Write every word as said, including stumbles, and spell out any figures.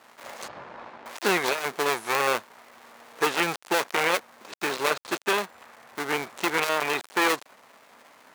This is an example of uh, pigeons flocking up. This is Leicestershire. We've been keeping an eye on these fields